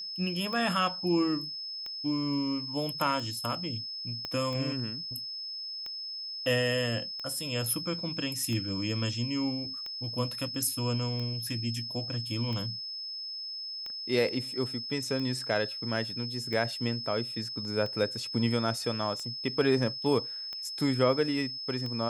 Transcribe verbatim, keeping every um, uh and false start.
que ninguém vai errar por, por vontade, sabe? Então, Uhum. é, assim, é super compreensível. E imagine o, o quanto que a pessoa não se dedicou para aquilo, né? E, é, e f- eu fico pensando nisso, cara. Tipo, imagina o desgaste mental e físico dos atletas, tipo, nível nacional, assim. Porque, por exemplo, pô, se tu joga ali, por exemplo, no